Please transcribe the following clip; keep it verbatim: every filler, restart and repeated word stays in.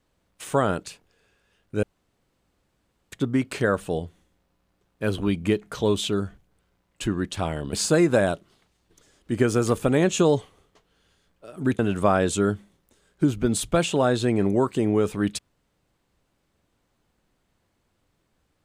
front that we have to be careful as we get closer to retirement. I say that because as a financial uh, retirement advisor who's been specializing in working with retirees